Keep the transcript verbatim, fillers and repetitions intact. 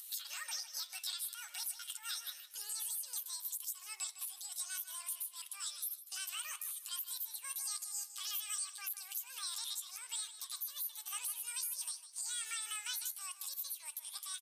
Чорнобиль якби через то бить актуальным. Мне зусім не здається, що Чорнобиль позабив для нас, белорусов, свою актуальность. Наоборот, праз тридцать год, як і прогнозували японські учені, река Чорнобиля докатилася до Беларусі з новою силою. Я маю на увазі, що тридцать год – гэта